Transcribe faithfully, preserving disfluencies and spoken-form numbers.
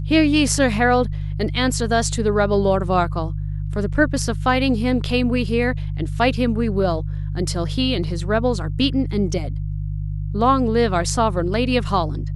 Hear ye, Sir Harold, and answer thus to the rebel Lord of Arkle. For the purpose of fighting him came we here, and fight him we will, until he and his rebels are beaten and dead. Long live our sovereign Lady of Holland.